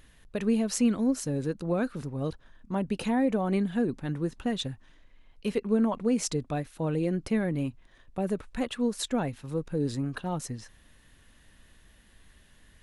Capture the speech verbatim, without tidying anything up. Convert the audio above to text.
But we have seen also that the work of the world might be carried on in hope and with pleasure, if it were not wasted by folly and tyranny, by the perpetual strife of opposing classes.